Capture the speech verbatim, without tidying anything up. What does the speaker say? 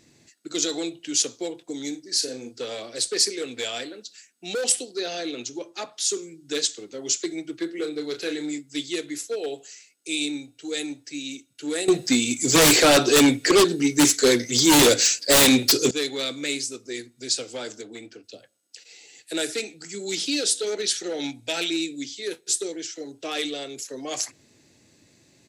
because I wanted to support communities, and uh, especially on the islands. Most of the islands were absolutely desperate. I was speaking to people and they were telling me the year before, in twenty twenty, they had an incredibly difficult year and they were amazed that they, they survived the winter time. And I think you, we hear stories from Bali, we hear stories from Thailand, from Africa,